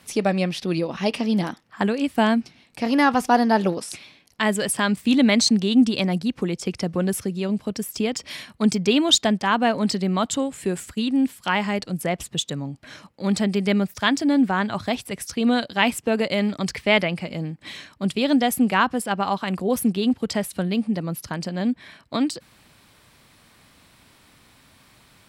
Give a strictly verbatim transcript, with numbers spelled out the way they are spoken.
Hier bei mir im Studio. Hi Carina. Hallo Eva. Carina, was war denn da los? Also es haben viele Menschen gegen die Energiepolitik der Bundesregierung protestiert und die Demo stand dabei unter dem Motto für Frieden, Freiheit und Selbstbestimmung. Unter den Demonstrantinnen waren auch Rechtsextreme, ReichsbürgerInnen und QuerdenkerInnen. Und währenddessen gab es aber auch einen großen Gegenprotest von linken Demonstrantinnen und